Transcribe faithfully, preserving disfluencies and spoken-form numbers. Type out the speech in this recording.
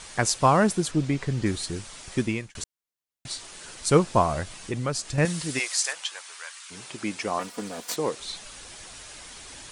as far as this would be conducive to the interest of the so far it must tend to the extension of the revenue to be drawn from that source.